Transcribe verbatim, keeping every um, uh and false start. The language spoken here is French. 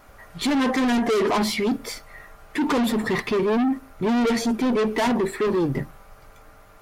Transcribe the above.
Jonathan intègre ensuite, tout comme son frère Kevin, l'université d'État de Floride.